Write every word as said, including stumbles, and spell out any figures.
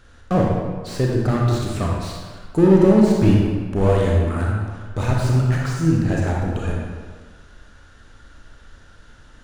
"Oh," said the Countess de France, "could it always be? Poor young man, perhaps some accident has happened to him."